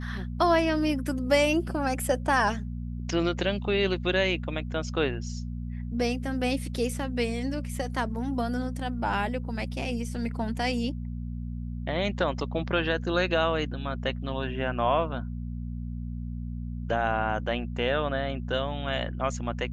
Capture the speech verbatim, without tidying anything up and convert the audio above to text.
Oi, amigo, tudo bem? Como é que você tá? Tudo tranquilo e por aí, como é que estão as coisas? Bem também, fiquei sabendo que você tá bombando no trabalho. Como é que é isso? Me conta aí. É, então, tô com um projeto legal aí de uma tecnologia nova da, da Intel, né? Então, é, nossa, uma tec